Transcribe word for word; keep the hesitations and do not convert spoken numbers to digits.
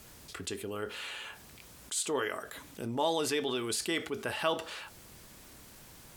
particular story arc. And Maul is able to escape with the help